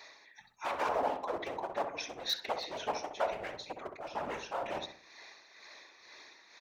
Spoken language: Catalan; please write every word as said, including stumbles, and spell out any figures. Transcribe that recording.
Avalen el contingut de possibles queixes o suggeriments i proposen mesures.